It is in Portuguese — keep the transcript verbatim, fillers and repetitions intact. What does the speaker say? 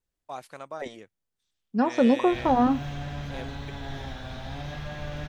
Pá, fica na Bahia. Nossa, eu nunca ouvi falar. É,